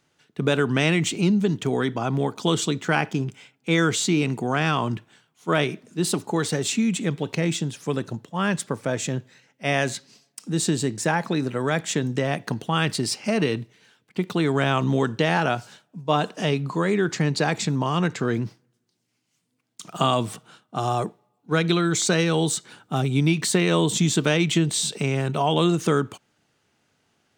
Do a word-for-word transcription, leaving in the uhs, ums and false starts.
To better manage inventory by more closely tracking air, sea, and ground freight. This, of course, has huge implications for the compliance profession, as this is exactly the direction that compliance is headed, particularly around more data, but a greater transaction monitoring of uh, regular sales, uh, unique sales, use of agents, and all other third